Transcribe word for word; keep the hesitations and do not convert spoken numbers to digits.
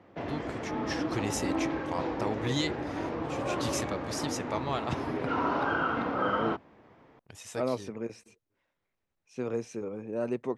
Donc tu, tu connaissais, tu enfin, t'as oublié. Tu, tu dis que c'est pas possible, c'est pas moi là. Oui. C'est ça Ah non, qui c'est est. vrai. C'est c'est vrai, c'est vrai. Et à l'époque,